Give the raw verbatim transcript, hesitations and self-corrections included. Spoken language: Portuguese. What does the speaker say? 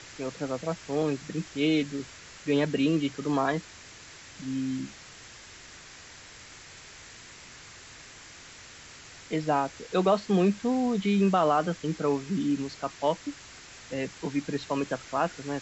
tem outras atrações, brinquedos, ganha brinde e tudo mais. E... Exato. Eu gosto muito de ir em balada, assim, pra ouvir música pop. É, ouvir principalmente as clássicas, né?